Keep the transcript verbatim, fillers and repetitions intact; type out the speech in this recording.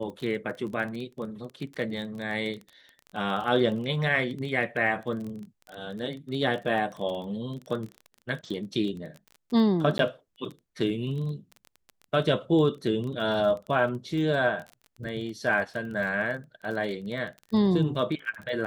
โอเค ปัจจุบันนี้คนเขาคิดกันยังไงอ่าเอาอย่างง่ายๆนิยายแปลคนเอ่อนนิยายแปลของคนนักเขียนจีนเนี่ยอืมเขาจะพูดถึงเขาจะพูดถึงเอ่อความเชื่อในศาสนาอะไรอย่างเงี้ยอืซึ่งพอมพี่อ่านไปห